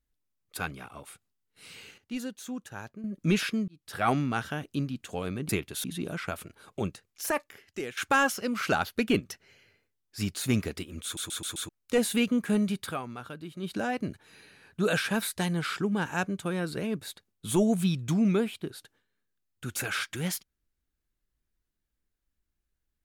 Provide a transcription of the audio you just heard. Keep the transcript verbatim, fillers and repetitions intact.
Tanja auf. Diese Zutaten mischen die Traummacher in die Träume, zählt es, die sie erschaffen. Und zack, der Spaß im Schlaf beginnt. Sie zwinkerte ihm zu. Deswegen können die Traummacher dich nicht leiden. Du erschaffst deine Schlummerabenteuer selbst, so wie du möchtest. Du zerstörst